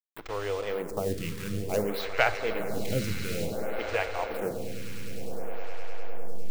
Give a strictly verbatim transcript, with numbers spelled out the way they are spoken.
tutorial Alien Spider game, and I was fascinated because of the exact opposite.